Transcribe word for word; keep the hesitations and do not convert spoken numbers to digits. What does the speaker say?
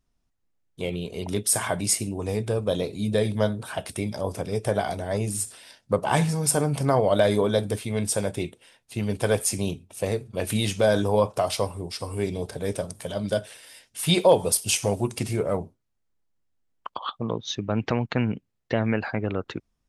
يعني اللبس حديث الولادة بلاقيه دايما حاجتين أو ثلاثة. لا أنا عايز، ببقى عايز مثلا تنوع. لا يقول لك ده في من سنتين، في من ثلاث سنين، فاهم؟ مفيش بقى اللي هو بتاع شهر وشهرين وثلاثة والكلام ده. في اه بس مش موجود كتير قوي. خلاص، يبقى انت ممكن تعمل حاجة لطيفة.